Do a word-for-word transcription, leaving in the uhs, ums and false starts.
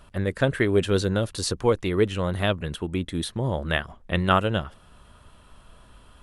and the country which was enough to support the original inhabitants will be too small now, and not enough.